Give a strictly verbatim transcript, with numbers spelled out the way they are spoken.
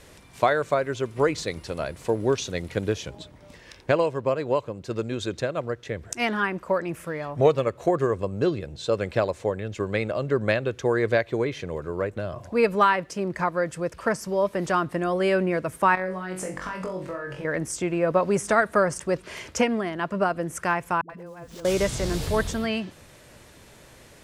Firefighters are bracing tonight for worsening conditions. Hello, everybody. Welcome to the News at ten. I'm Rick Chambers. And I'm Courtney Friel. More than a quarter of a million Southern Californians remain under mandatory evacuation order right now. We have live team coverage with Chris Wolf and John Fenolio near the fire lines and Kai Goldberg here in studio. But we start first with Tim Lynn up above in Sky five, who has the latest and unfortunately